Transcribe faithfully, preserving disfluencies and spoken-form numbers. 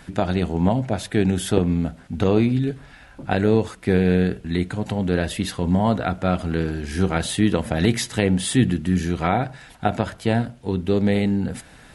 par les romans parce que nous sommes d'Oil, alors que les cantons de la Suisse romande, à part le Jura sud, enfin l'extrême sud du Jura, appartient au domaine